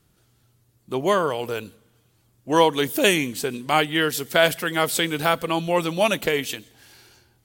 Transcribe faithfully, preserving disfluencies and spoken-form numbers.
the world and worldly things. And my years of pastoring, I've seen it happen on more than one occasion.